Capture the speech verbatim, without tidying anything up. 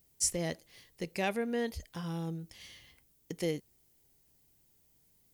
is that the government, um, the